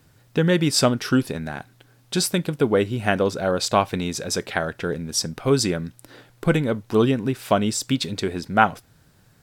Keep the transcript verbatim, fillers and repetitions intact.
There may be some truth in that. Just think of the way he handles Aristophanes as a character in the Symposium, putting a brilliantly funny speech into his mouth.